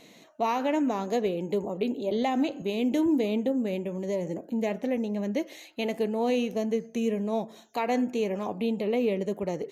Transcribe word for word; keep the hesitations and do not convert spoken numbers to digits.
வாகனம் வாங்க வேண்டும் அப்படின்னு எல்லாமே வேண்டும் வேண்டும் வேண்டும்னு தான் எழுதணும். இந்த இடத்துல நீங்கள் வந்து எனக்கு நோய் வந்து தீரணும், கடன் தீரணும் அப்படின்ட்டுலாம் எழுதக்கூடாது.